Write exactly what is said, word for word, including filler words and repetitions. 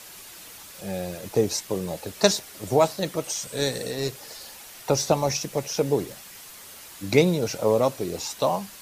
tej wspólnoty. Też własnej tożsamości potrzebuje. Geniusz Europy jest to,